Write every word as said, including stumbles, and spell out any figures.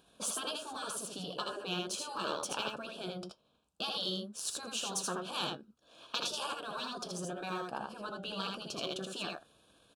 The study philosophy of a man too well to apprehend any scruples from him, and he had no relatives in America who would be likely to interfere.